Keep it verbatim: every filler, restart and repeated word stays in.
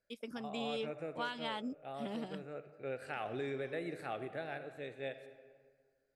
เป็นคอ๋อนดีโทษโทษโทษโทษว่างั้น อ๋อโทษโทษโทษเออข่าวลือเป็นได้ยินข่าวผิดถ้างั้นโอเคโอเค